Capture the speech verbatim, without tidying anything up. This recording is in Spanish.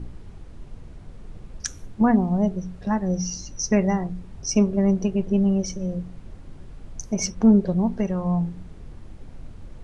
Bueno, a ver, es- claro, es, es verdad. Simplemente que tienen ese, ese punto, ¿no? Pero